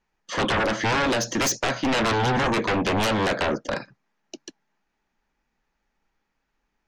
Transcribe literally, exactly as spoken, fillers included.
Fotografió las tres páginas del libro que contenían la carta.